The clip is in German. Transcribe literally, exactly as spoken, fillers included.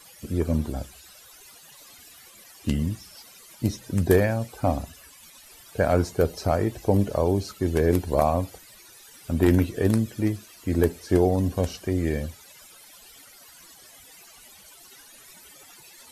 ihrem gleich. Dies ist der Tag, der als der Zeitpunkt ausgewählt ward, an dem ich endlich die Lektion verstehe.